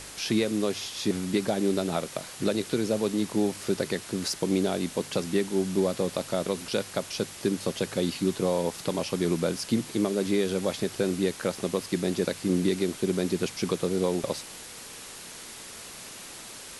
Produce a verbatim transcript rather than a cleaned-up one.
przyjemność w bieganiu na nartach. Dla niektórych zawodników, tak jak wspominali podczas biegu, była to taka rozgrzewka przed tym, co czeka ich jutro w Tomaszowie Lubelskim i mam nadzieję, że właśnie ten bieg krasnobrodzki będzie takim biegiem, który będzie też przygotowywał osób